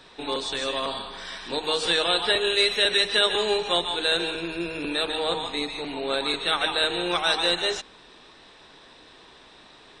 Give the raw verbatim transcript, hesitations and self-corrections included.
مبصرة مبصرة لتبتغوا فضلا من ربكم ولتعلموا عدد